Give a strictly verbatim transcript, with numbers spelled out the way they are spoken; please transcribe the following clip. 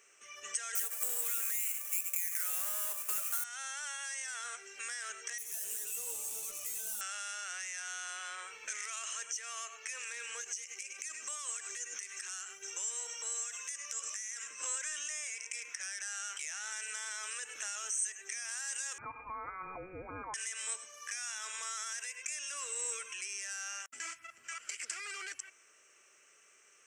George pool में एक drop आया, मैं उत्ते गन लूट लाया। राह चौक में मुझे एक बोट दिखा, वो बोट तो एम फोर लेके खड़ा। क्या नाम था उसका ने मुक्का मार के लूट लिया।